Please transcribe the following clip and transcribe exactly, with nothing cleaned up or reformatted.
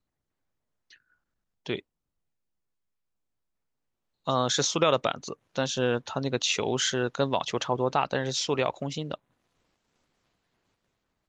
对，嗯，是塑料的板子，但是它那个球是跟网球差不多大，但是是塑料空心的。